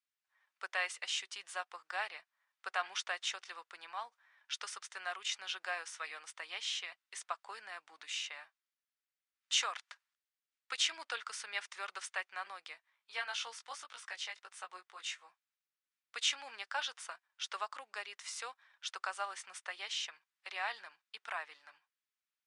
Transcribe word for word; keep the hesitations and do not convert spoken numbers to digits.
пытаясь ощутить запах гари, потому что отчетливо понимал, что собственноручно сжигаю свое настоящее и спокойное будущее. Черт! Почему, только сумев твердо встать на ноги, я нашел способ раскачать под собой почву? Почему мне кажется, что вокруг горит все, что казалось настоящим, реальным и правильным?